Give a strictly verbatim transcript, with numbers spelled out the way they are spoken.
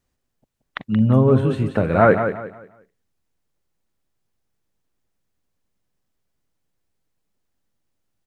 No, eso sí está grave.